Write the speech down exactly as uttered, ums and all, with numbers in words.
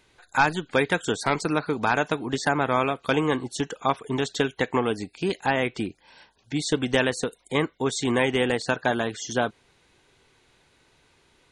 आज बैठक छो सांसद लखक भारतक उडिसामा रहल Kalingan institute of industrial technology कि आईआईटी विश्वविद्यालय एनओसी नयाँ दिल्ली सरकारलाई सुझाव